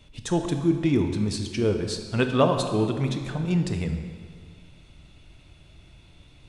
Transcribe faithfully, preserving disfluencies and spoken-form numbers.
He talked a good deal to Missus Jervis, and at last ordered me to come in to him.